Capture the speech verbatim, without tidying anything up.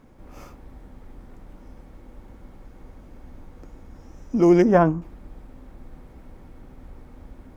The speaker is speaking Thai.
รู้หรือยัง